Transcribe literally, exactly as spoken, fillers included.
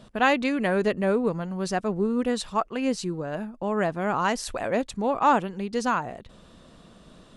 But I do know that no woman was ever wooed as hotly as you were, or ever, I swear it, more ardently desired."